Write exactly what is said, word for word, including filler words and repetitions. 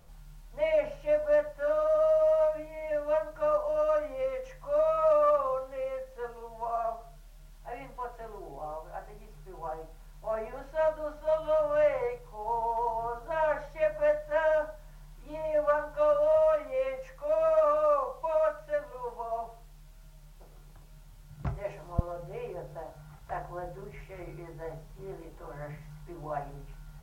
Не щебетав Іванко Олечко, не цілував. А він поцілував, а тоді співають. Ой, у саду соловейко, защебетав Іванко Олечко, поцілував. Де ж молодий, оце, так ведуть ще і за стіл, і теж співають.